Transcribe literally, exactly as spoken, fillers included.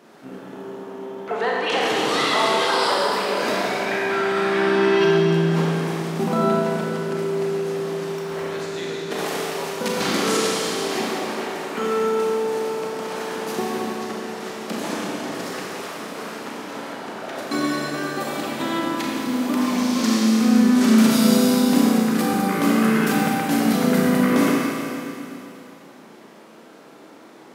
Prevent the enemy from falling outside the